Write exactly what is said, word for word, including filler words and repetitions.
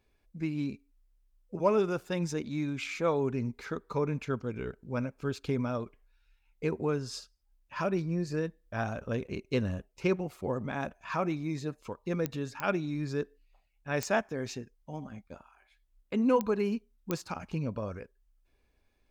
the one of the things that you showed in Code Interpreter when it first came out, it was how to use it uh, like in a table format, how to use it for images, how to use it. And I sat there and said, oh my gosh. And nobody was talking about it.